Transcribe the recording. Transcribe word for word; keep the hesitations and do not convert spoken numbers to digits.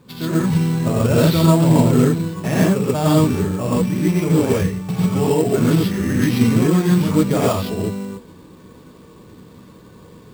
A best-selling author and the founder of Leading the Way, a global ministry reaching millions with the gospel,